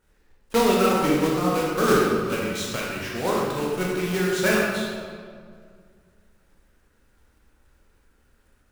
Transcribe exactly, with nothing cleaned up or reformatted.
Philadelphia was not an heard of any Spanish war until fifty years hence.